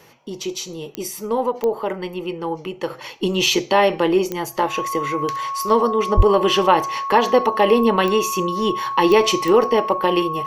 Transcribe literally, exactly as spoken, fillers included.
и Чечне. И снова похороны невинно убитых, и нищета, и болезни оставшихся в живых. Снова нужно было выживать. Каждое поколение моей семьи, а я четвертое поколение,